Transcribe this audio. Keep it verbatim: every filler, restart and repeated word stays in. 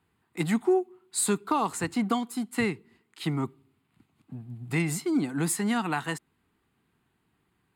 Et du coup, ce corps, cette identité qui me désigne, le Seigneur la reste.